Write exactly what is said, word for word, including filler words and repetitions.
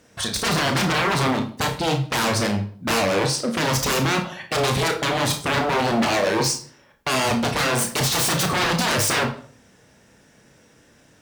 It's first of all, the number was only fifty thousand dollars for this table, and we've hit almost four million dollars uh, because it's just such a cool idea. So